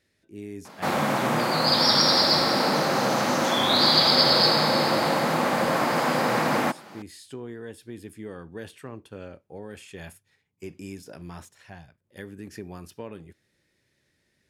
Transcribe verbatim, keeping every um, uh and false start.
is we store your recipes. If you're a restaurateur or a chef, it is a must-have. Everything's in one spot on you.